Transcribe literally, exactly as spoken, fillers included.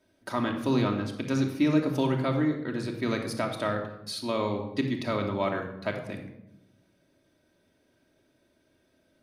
comment fully on this, but does it feel like a full recovery or does it feel like a stop start, slow, dip your toe in the water type of thing?